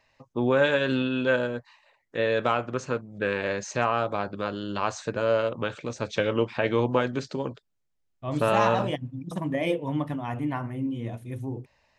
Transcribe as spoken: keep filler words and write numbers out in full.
وال آه، بعد مثلا آه، ساعة بعد ما العزف ده ما يخلص هتشغل لهم حاجة وهم يلبسوا. هو ف مش ساعة قوي يعني، مثلا دقايق وهم كانوا قاعدين عمالين يقفقفوا.